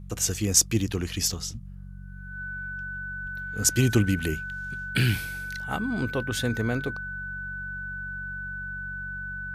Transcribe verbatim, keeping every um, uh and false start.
Toate să fie în spiritul lui Hristos. În spiritul Bibliei. Am totuși sentimentul că